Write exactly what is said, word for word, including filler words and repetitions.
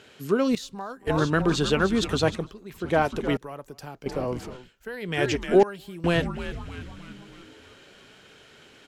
really smart and remembers his interviews, because I completely forgot that we brought up the topic of fairy magic, or he went